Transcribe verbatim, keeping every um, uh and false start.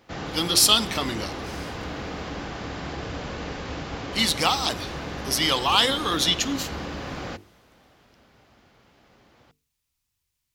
than the sun coming up. He's God. Is he a liar or is he truthful?